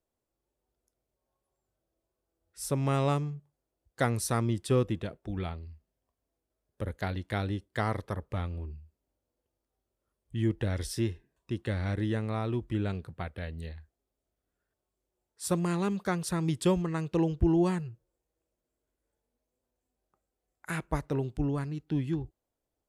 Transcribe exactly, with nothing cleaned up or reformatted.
Semalam Kang Samijo tidak pulang. Berkali-kali Kar terbangun. Yudarsih tiga hari yang lalu bilang kepadanya, "Semalam Kang Samijo menang telung puluhan." "Apa telung puluhan itu, Yu?"